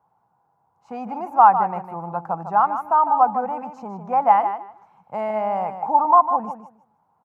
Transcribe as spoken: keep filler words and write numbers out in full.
şehidimiz var demek zorunda kalacağım. İstanbul'a görev için gelen e, koruma polis